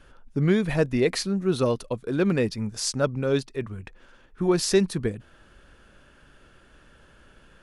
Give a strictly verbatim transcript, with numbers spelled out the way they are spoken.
The move had the excellent result of eliminating the snub-nosed Edward, who was sent to bed.